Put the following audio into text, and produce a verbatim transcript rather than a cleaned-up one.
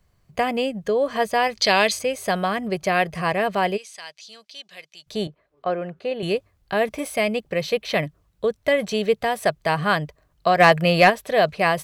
दा ने दो हजार चार से समान विचारधारा वाले साथियों की भर्ती की और उनके लिए अर्धसैनिक प्रशिक्षण, उत्तरजीविता सप्ताहांत और आग्नेयास्त्र अभ्यास